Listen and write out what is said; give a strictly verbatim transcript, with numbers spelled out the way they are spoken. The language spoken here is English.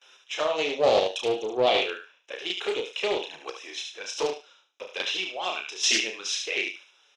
Charlie Wall told the writer that he could have killed him with his pistol, but that he wanted to see him escape.